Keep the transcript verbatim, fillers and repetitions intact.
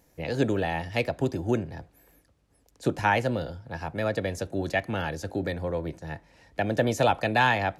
เนี่ยก็คือดูแลให้กับผู้ถือหุ้นนะครับสุดท้ายเสมอนะครับไม่ว่าจะเป็นสกูแจ็คหม่าหรือสกูเบนโฮโรวิชนะฮะแต่มันจะมีสลับกันได้ครับ